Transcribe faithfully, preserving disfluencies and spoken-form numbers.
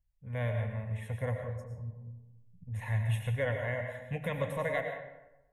لا لا ما مش فاكرها خالص. مش فاكرها الحقيقة. ممكن بتفرج على